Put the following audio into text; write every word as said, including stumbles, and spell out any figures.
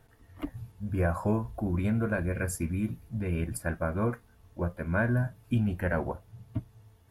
Viajó cubriendo la Guerra Civil de El Salvador, Guatemala y Nicaragua.